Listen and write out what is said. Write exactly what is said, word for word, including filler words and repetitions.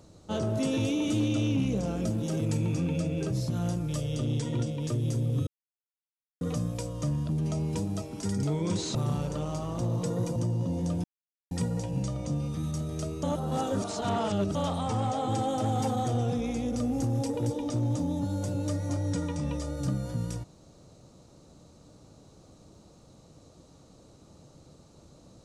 Hati angin sani musara bersama airmu